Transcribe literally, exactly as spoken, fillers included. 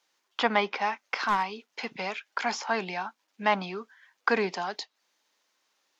Jamaica, cau, pupur, croeshoelio, menyw, gwrywdod.